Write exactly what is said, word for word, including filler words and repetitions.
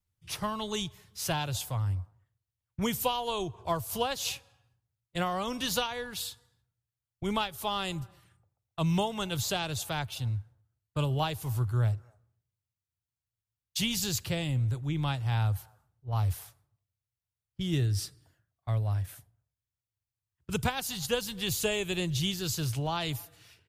eternally satisfying. When we follow our flesh and our own desires, we might find a moment of satisfaction, but a life of regret. Jesus came that we might have life. He is our life. But the passage doesn't just say that in Jesus' life,